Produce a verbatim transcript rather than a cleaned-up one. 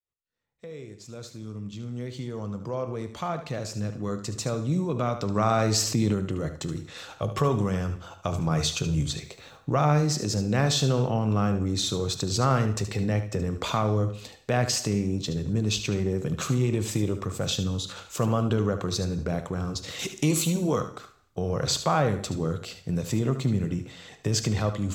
Hey, it's Leslie Odom Junior here on the Broadway Podcast Network to tell you about the Rise Theater Directory, a program of Maestro Music. Rise is a national online resource designed to connect and empower backstage and administrative and creative theater professionals from underrepresented backgrounds. If you work or aspire to work in the theater community, this can help you